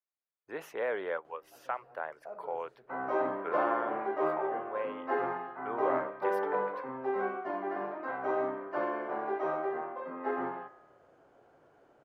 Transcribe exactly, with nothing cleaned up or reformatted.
This area was sometimes called Blancconway Rural District.